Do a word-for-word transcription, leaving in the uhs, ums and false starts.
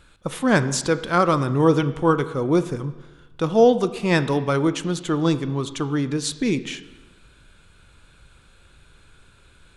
A friend stepped out on the northern portico with him to hold the candle by which Mister Lincoln was to read his speech.